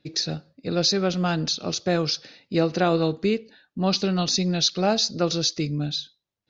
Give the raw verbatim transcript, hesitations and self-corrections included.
fixa i les seves mans, els peus i el trau del pit mostren els signes clars dels estigmes.